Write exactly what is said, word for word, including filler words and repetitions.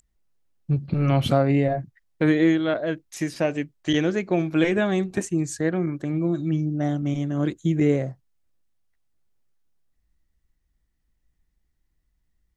No sabía. Eh, la- eh, si- o sea, si- Siéndote completamente sincero, no tengo ni la menor idea.